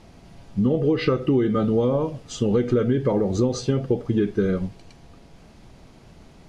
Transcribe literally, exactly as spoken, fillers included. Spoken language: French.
Nombreux châteaux et manoirs sont réclamés par leurs anciens propriétaires.